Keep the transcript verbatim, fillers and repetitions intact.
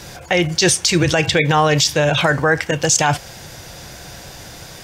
I just too would like to acknowledge the hard work that the staff